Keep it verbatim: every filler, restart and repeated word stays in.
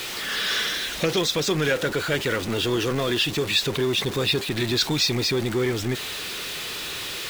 О том, способна ли атака хакеров на живой журнал лишить общества привычной площадки для дискуссий, мы сегодня говорим с Дмитрием.